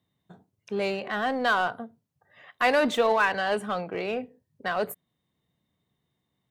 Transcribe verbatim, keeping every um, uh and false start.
Leanna. I know Joanna is hungry. Now it's